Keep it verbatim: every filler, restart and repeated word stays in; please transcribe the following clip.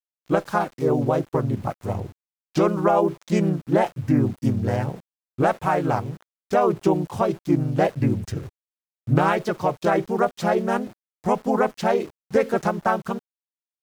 และคาดเอวไว้ปรนนิบัติเราจนเรากินและดื่มอิ่มแล้วและภายหลังเจ้าจงค่อยกินและดื่มเถิดนายจะขอบใจผู้รับใช้นั้นเพราะผู้รับใช้ได้กระทำตามคำ